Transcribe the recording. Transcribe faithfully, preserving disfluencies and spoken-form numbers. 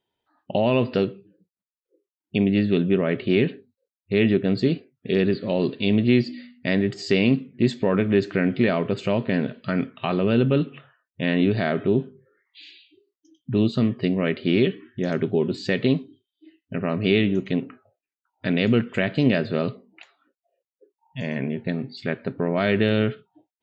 All of the images will be right here. Here you can see here is all images, and it's saying this product is currently out of stock and unavailable, and you have to do something right here. You have to go to setting, and from here you can enable tracking as well, and you can select the provider,